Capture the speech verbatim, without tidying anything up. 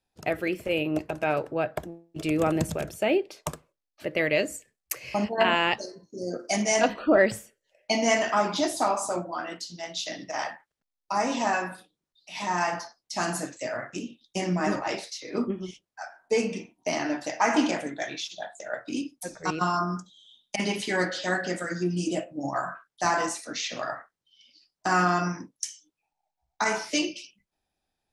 everything about what we do on this website, but there it is. Uh, and then, of course. And then I just also wanted to mention that I have had tons of therapy in my mm-hmm. life too. Mm-hmm. A big fan of it. I think everybody should have therapy. Agreed. Um, and if you're a caregiver, you need it more. That is for sure. Um, I think